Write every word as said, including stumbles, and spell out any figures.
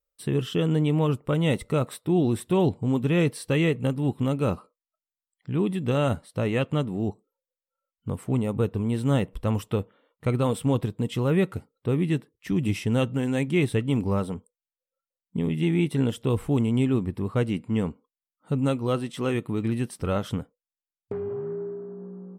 совершенно не может понять, как стул и стол умудряется стоять на двух ногах. Люди, да, стоят на двух. Но Фуня об этом не знает, потому что, когда он смотрит на человека, то видит чудище на одной ноге и с одним глазом. Неудивительно, что Фуня не любит выходить днем. Одноглазый человек выглядит страшно.